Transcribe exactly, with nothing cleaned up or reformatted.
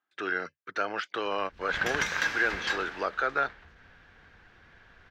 историю, потому что восьмого сентября началась блокада.